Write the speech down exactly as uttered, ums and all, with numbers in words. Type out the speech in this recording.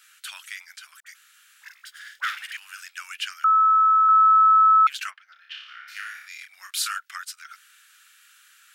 talking and talking, and not many people really know each other. Eavesdropping on each other and hearing the more absurd parts of their